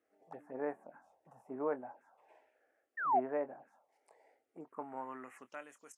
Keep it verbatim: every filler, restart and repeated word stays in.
de cerezas, de ciruelas, de higueras. Y como los frutales cuestan